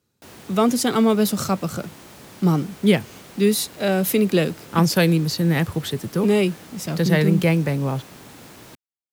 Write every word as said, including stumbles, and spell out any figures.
Want het zijn allemaal best wel grappige mannen. Ja. Dus uh, vind ik leuk. Anders zou je niet met z'n appgroep zitten, toch? Nee. Tenzij het een gangbang was.